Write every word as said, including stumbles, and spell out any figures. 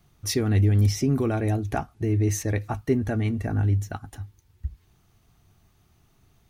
La di ogni singola realtà deve essere attentamente analizzata.